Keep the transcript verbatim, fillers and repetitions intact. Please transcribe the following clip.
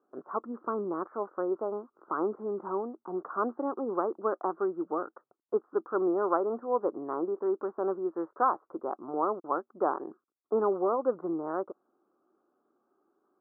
to help you find natural phrasing, fine-tune tone, and confidently write wherever you work. It's the premier writing tool that ninety-three percent of users trust to get more work done. In a world of generic